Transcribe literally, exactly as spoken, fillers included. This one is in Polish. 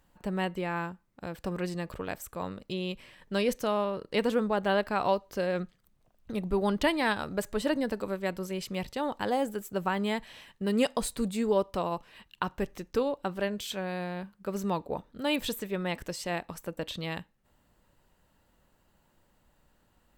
te media w tą rodzinę królewską. I no jest to, ja też bym była daleka od jakby łączenia bezpośrednio tego wywiadu z jej śmiercią, ale zdecydowanie no nie ostudziło to apetytu, a wręcz go wzmogło. No i wszyscy wiemy, jak to się ostatecznie